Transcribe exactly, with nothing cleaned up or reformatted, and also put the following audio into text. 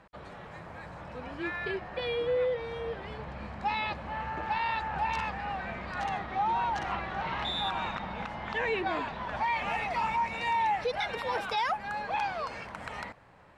There you go. Shouldn't that be forced down?